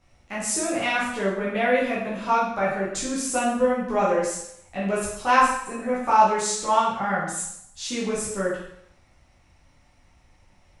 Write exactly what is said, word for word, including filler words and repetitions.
And soon after, when Mary had been hugged by her two sunburned brothers and was clasped in her father's strong arms, she whispered,